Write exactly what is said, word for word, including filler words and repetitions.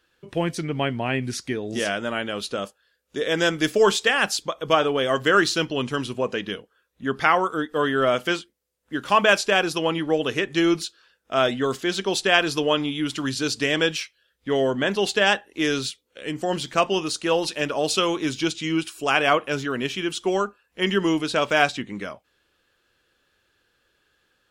points into my mind skills. Yeah, and then I know stuff. And then the four stats, by the way, are very simple in terms of what they do. Your power, or, or your uh, phys- your combat stat is the one you roll to hit dudes. Uh, your physical stat is the one you use to resist damage. Your mental stat is informs a couple of the skills and also is just used flat out as your initiative score. And your move is how fast you can go.